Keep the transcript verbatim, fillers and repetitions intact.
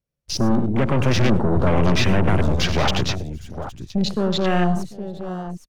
Jaką część rynku udało nam się najbardziej przywłaszczyć? Myślę, że